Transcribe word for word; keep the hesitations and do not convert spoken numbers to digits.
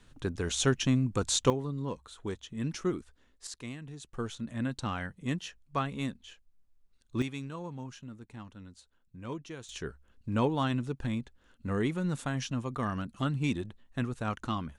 did their searching but stolen looks, which, in truth, scanned his person and attire inch by inch, leaving no emotion of the countenance, no gesture, no line of the paint, nor even the fashion of a garment unheeded and without comment.